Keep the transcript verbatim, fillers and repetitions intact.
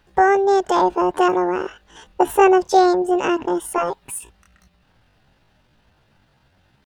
born near Dover, Delaware, the son of James and Agnes Sykes.